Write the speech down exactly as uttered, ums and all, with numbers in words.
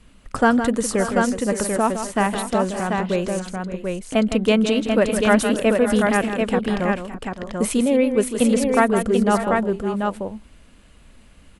clung to the surface like a soft sash does round the waist, and to Genji, who had scarcely ever been out of the capital, the scenery was indescribably novel.